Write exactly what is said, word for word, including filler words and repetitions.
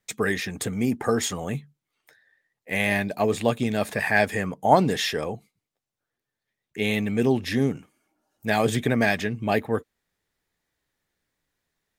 inspiration to me personally. And I was lucky enough to have him on this show in the middle of June. Now, as you can imagine, Mike worked